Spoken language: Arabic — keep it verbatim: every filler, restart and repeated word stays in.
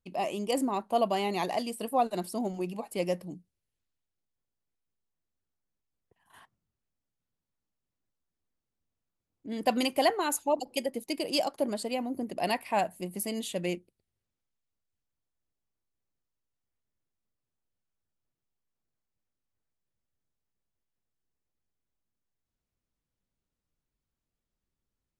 يبقى انجاز مع الطلبه، يعني على الاقل يصرفوا على نفسهم ويجيبوا احتياجاتهم. مم، طب من الكلام مع اصحابك كده، تفتكر ايه اكتر مشاريع ممكن تبقى ناجحه في, في سن الشباب؟